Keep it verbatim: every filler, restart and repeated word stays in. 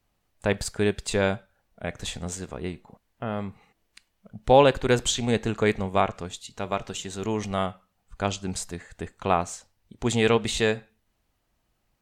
TypeScriptie, a jak to się nazywa, jejku, um, pole, które przyjmuje tylko jedną wartość i ta wartość jest różna w każdym z tych, tych klas. I później robi się